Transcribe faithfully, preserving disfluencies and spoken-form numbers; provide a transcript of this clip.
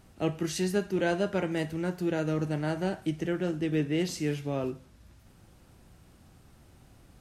El procés d'aturada permet una aturada ordenada i treure el D V D si es vol.